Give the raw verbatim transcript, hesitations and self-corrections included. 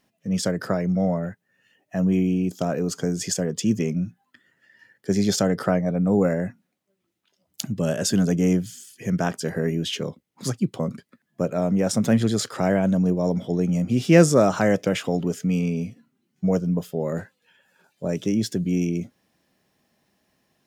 and he started crying more. And we thought it was because he started teething, because he just started crying out of nowhere. But as soon as I gave him back to her, he was chill. I was like, you punk. But um, yeah, sometimes he'll just cry randomly while I'm holding him. He he has a higher threshold with me more than before. Like, it used to be